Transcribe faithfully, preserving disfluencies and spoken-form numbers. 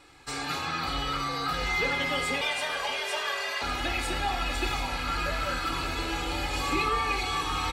Hands up, hands up. Make some noise, come on.